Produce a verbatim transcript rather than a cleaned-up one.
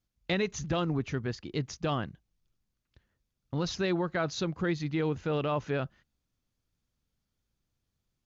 And it's done with Trubisky. It's done. Unless they work out some crazy deal with Philadelphia.